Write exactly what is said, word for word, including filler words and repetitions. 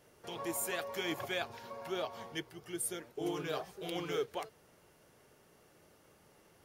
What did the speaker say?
Dans tes cercueils, faire peur n'est plus que le seul honneur. On ne parle